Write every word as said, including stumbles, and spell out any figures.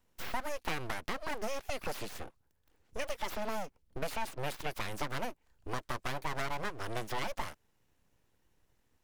तपाईँ कामबाट म धेरै खुसी छु। यदि कसैलाई विशेष मिस्त्री चाहिन्छ भने म तपाईँका बारेमा भनिदिन्छु है त।